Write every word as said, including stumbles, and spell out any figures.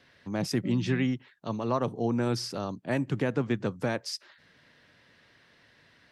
massive mm-hmm. injury, um, a lot of owners, um, and together with the vets,